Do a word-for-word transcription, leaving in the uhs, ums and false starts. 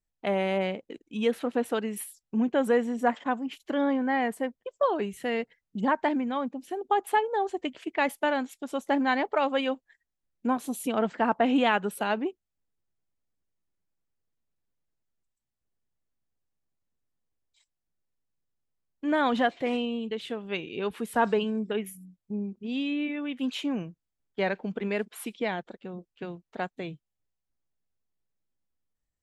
Eh, e os professores muitas vezes achavam estranho, né, você: "O que foi? Você já terminou? Então você não pode sair não, você tem que ficar esperando as pessoas terminarem a prova", e eu, nossa senhora, eu ficava aperreada, sabe. Não, já tem, deixa eu ver, eu fui saber em dois mil e vinte e um, que era com o primeiro psiquiatra que eu que eu tratei.